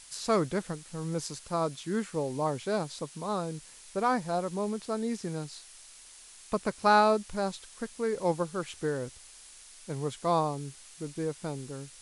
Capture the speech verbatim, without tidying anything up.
so different from Missus Todd's usual largesse of mind that I had a moment's uneasiness. But the cloud passed quickly over her spirit, and was gone with the offender.